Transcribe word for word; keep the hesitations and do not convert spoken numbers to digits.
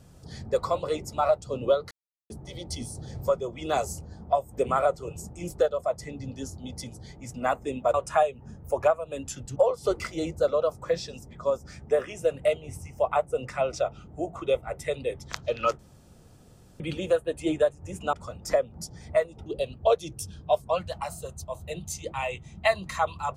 The Comrades Marathon welcomes festivities for the winners of the marathons instead of attending these meetings is nothing but time for government to do. Also creates a lot of questions because there is an M E C for arts and culture who could have attended and not. We believe as the D A that it is now contempt and it will an audit of all the assets of N T I and come up